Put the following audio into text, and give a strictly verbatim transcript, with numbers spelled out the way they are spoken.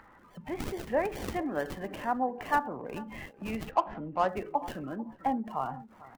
This is very similar to the camel cavalry used often by the Ottoman Empire.